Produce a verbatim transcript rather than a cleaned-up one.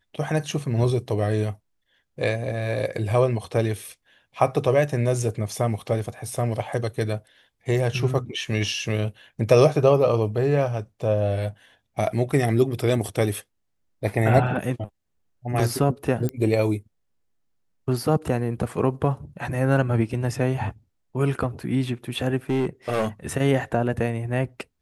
تروح هناك تشوف المناظر الطبيعية، آه، الهواء المختلف. حتى طبيعة الناس ذات نفسها مختلفة، تحسها مرحبة كده. هي هتشوفك مم. مش مش انت لو رحت دولة أوروبية هت آه، ممكن يعاملوك بطريقة مختلفة، لكن هناك آه هم هتلاقيهم بالظبط يعني. فريندلي قوي. بالظبط يعني انت في اوروبا، احنا هنا لما بيجي لنا سايح ويلكم تو ايجيبت مش عارف ايه، اه. سايح تعالى تاني هناك.